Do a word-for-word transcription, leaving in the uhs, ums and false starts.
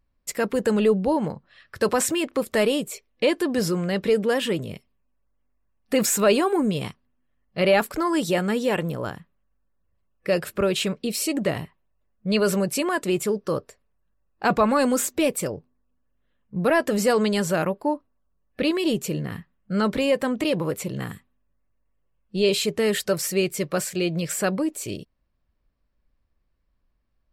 с копытом любому, кто посмеет повторить это безумное предложение. «Ты в своем уме?» — рявкнула я на Ярнила. «Как, впрочем, и всегда», — невозмутимо ответил тот. «А, по-моему, спятил». Брат взял меня за руку, примирительно, но при этом требовательно. «Я считаю, что в свете последних событий